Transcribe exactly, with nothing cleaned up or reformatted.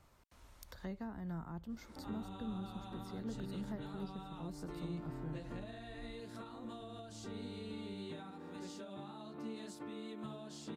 Träger einer Atemschutzmaske müssen spezielle gesundheitliche Voraussetzungen erfüllen.